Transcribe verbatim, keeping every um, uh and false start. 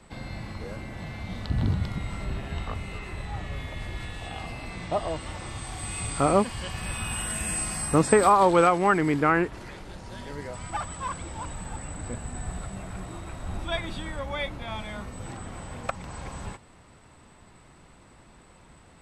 Uh-oh. Uh-oh? Don't say uh-oh without warning me, darn it. Here we go. Just making sure you're awake down there.